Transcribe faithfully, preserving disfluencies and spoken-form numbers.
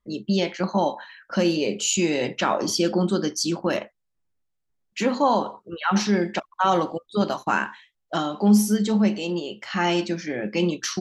你毕业之后可以去找一些工作的机会。之后你要是找到了工作的话，呃，公司就会给你开，就是给你出